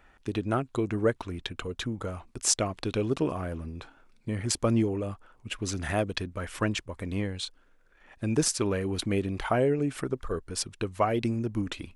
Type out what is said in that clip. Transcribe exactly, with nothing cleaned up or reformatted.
They did not go directly to Tortuga, but stopped at a little island near Hispaniola, which was inhabited by French buccaneers, and this delay was made entirely for the purpose of dividing the booty.